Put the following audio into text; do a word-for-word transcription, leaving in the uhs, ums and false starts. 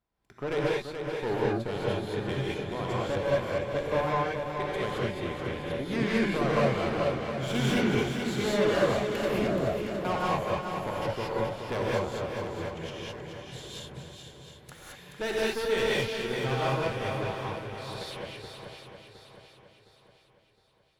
Credits for all terms submitted by twenty used by Susan Sierra Alpha Delta. Let's finish with another